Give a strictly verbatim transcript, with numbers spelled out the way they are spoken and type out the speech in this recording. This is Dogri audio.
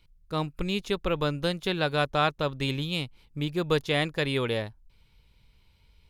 कंपनी च प्रबंधन च लगातार तब्दीलियें मिगी बेचैन करी ओड़ेआ ऐ।